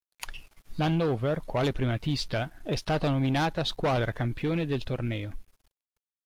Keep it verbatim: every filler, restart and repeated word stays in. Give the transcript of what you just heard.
L'Hannover, quale primatista, è stata nominata squadra campione del torneo.